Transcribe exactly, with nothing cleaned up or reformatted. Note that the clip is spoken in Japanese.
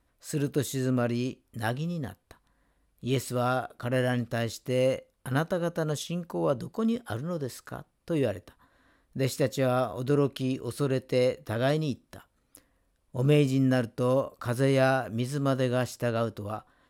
すると静まり、凪になった。イエスは彼らに対して、あなた方の信仰はどこにあるのですかと言われた。弟子たちは驚き恐れて互いに言った。お命じになると風や水までが従うとは